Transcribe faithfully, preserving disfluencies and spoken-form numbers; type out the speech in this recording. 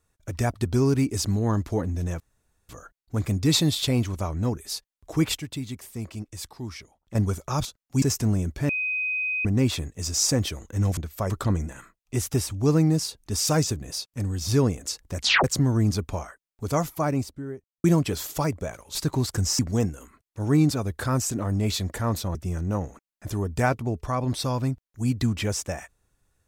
Adaptability is more important than ever. When conditions change without notice, quick strategic thinking is crucial. And with ops, we consistently impede. Determination is essential in order to fight overcoming them. It's this willingness, decisiveness, and resilience that sets Marines apart. With our fighting spirit, we don't just fight battles, obstacles can see win them. Marines are the constant our nation counts on at the unknown. And through adaptable problem solving, we do just that.